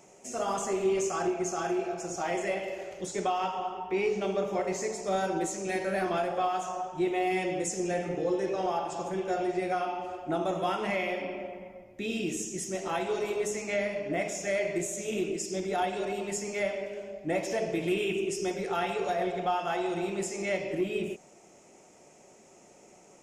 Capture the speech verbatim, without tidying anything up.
इस तरह से ये सारी की सारी एक्सरसाइज है। उसके बाद पेज नंबर छियालीस पर मिसिंग लेटर है हमारे पास, ये मैं मिसिंग लेटर बोल देता हूँ, आप इसको फिल कर लीजिएगा। नंबर वन है पीस, इसमें आई और ई मिसिंग है। नेक्स्ट है डिसीव, इसमें भी आई और ई मिसिंग है। नेक्स्ट है बिलीव, इसमें भी आई और एल के बाद आई और ई मिसिंग है। ग्रीफ